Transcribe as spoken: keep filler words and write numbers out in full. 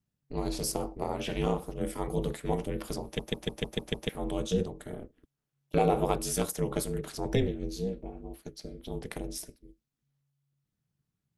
Ouais, c'est ça. Bah, j'ai rien. Enfin, j'avais fait un gros document que je devais lui présenter vendredi. Donc euh, là, l'avoir à dix heures, c'était l'occasion de lui présenter. Mais il m'a dit, bah, non, en fait, euh, viens, on décale à dix-sept.